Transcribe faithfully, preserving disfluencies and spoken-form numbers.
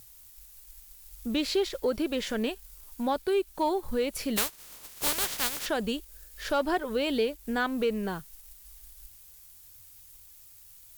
বিশেষ অধিবেশনে মতৈক্যও হয়েছিল, কোনও সাংসদই সভার ওয়েলে নামবেন না।